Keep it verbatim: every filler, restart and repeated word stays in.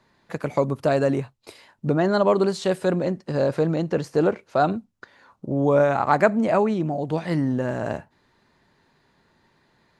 الحب بتاعي ده ليها. بما ان انا برضو لسه شايف فيلم انت... آه، فيلم انترستيلر، فاهم؟ وعجبني قوي موضوع ال...